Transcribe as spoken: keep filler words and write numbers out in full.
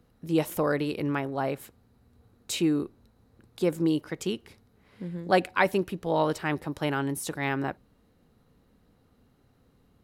the authority in my life to give me critique. Mm-hmm. Like, I think people all the time complain on Instagram that